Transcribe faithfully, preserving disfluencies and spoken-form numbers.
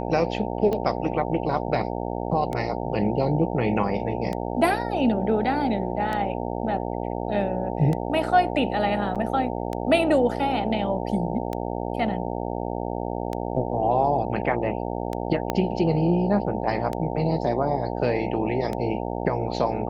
แล้วชุดพวกแบบลึกลับลึกลับแบบชอบไหมครับเหมือนย้อนยุคหน่อยๆอะไรเงี้ยได้หนูดูได้หนูดูได้แบบเอออืมไม่ค่อยติดอะไรค่ะไม่ค่อยไม่ดูแค่แนวผีแค่นั้นอ๋อเหมือนกันเลยอยากจริงๆอันนี้น่าสนใจครับไม่แน่ใจว่าเคยดูหรือยังไอ้ยองซอง